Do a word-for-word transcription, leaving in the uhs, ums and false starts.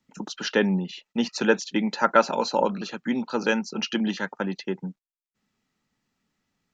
wuchs beständig, nicht zuletzt wegen Tuckers außerordentlicher Bühnenpräsenz und stimmlicher Qualitäten.